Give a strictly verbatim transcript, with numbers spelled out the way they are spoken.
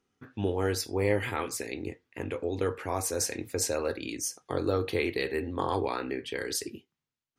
Moore's warehousing and older processing facilities are located in Mahwah, New Jersey.